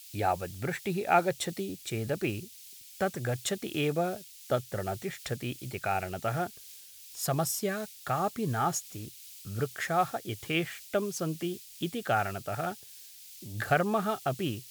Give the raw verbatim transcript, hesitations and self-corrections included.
यावत् वृष्टिः आगच्छति चेदपि तत् गच्छति एव तत्र न तिष्ठति इति कारणतः समस्या कापि नास्ति वृक्षाः यथेष्टं सन्ति इति कारणतः घर्मः अपि